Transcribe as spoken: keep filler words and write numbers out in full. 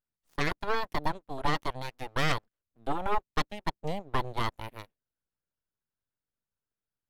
सातवां कदम पूरा करने के बाद दोनों पति पत्नी बन जाते हैं।